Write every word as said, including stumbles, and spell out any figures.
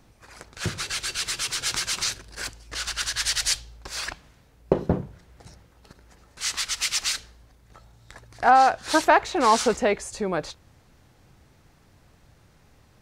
Uh, perfection also takes too much